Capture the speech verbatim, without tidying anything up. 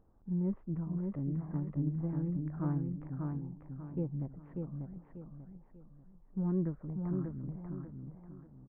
Miss Dalston has been very kind to me, he admits, wonderfully, wonderfully kind.